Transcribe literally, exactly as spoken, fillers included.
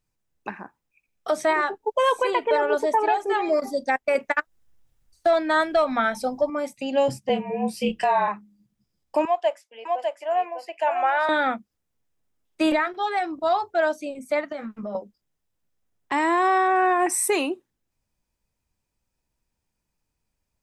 Ajá. O sea, ¿No te has dado cuenta sí, que la pero los música estilos de brasileña? música que están sonando más son como estilos de música. ¿Cómo te explico? ¿Cómo te Estilo de explico? música Estilo de música. más tirando dembow, pero sin ser dembow. Ah, sí.